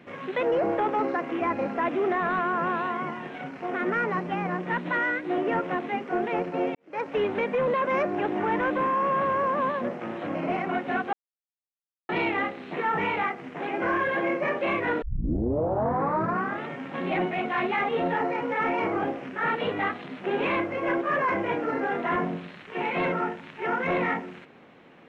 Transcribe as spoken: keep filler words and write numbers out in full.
Venid todos aquí a desayunar. Mamá, no quiero sopa, ni yo café con leche. Decidme de una vez que os puedo dar. Queremos chocolate, lo verás, que no lo desentiendan. Siempre calladitos estaremos, mamita, y este chocolate tú nos das. Queremos, lo verás.